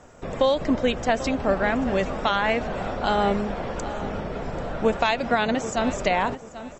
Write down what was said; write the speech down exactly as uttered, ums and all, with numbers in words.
Full complete testing program with five um, with five agronomists on staff.